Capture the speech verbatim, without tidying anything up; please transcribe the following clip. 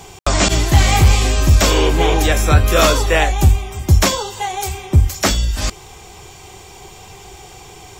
Mm-hmm, yes, I does that.